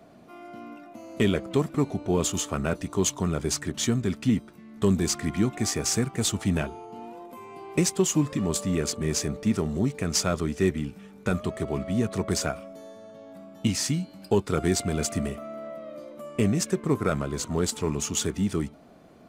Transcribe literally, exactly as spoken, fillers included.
El actor preocupó a sus fanáticos con la descripción del clip, donde escribió que se acerca su final. Estos últimos días me he sentido muy cansado y débil, tanto que volví a tropezar. Y sí, otra vez me lastimé. En este programa les muestro lo sucedido y